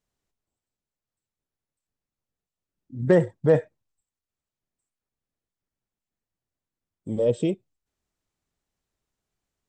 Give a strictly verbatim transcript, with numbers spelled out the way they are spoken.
ب ب ماشي.